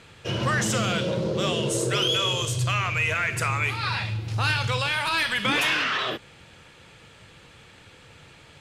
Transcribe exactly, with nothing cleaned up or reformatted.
Person, little snot-nosed Tommy. Hi, Tommy. Hi. Hi, Uncle Larry. Hi, everybody.